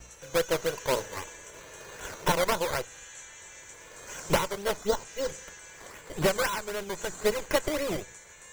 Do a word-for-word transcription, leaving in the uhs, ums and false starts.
ثبت القوة قربه أي بعض الناس يحسب جماعة من المفسرين كثيرين